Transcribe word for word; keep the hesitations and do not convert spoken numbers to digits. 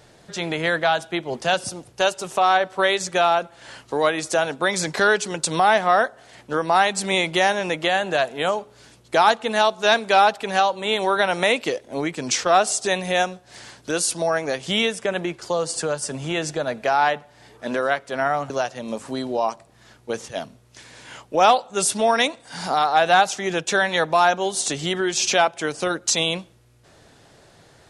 To hear God's people testify, praise God for what He's done. It brings encouragement to my heart. It reminds me again and again that, you know, God can help them, God can help me, and we're going to make it. And we can trust in Him this morning that He is going to be close to us and He is going to guide and direct in our own. Let Him if we walk with Him. Well, this morning, uh, I'd ask for you to turn your Bibles to Hebrews chapter thirteen.